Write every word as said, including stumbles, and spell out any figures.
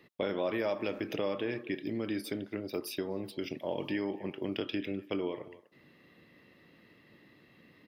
Bei variabler Bitrate geht immer die Synchronisation zwischen Audio und Untertiteln verloren.